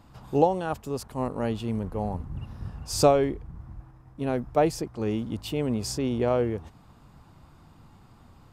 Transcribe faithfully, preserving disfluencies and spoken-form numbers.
long after this current regime are gone. So, you know, basically your chairman, your C E O,